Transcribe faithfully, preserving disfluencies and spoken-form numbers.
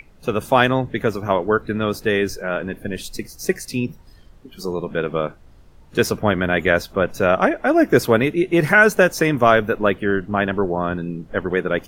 to the final because of how it worked in those days, uh, and it finished sixteenth, which was a little bit of a disappointment, I guess. But uh, I, I like this one. It, it it has that same vibe that like your My Number One and Every Way That I